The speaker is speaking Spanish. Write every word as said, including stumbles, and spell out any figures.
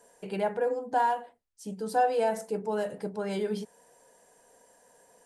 Te quería preguntar si tú sabías que, poder, que podía yo visitar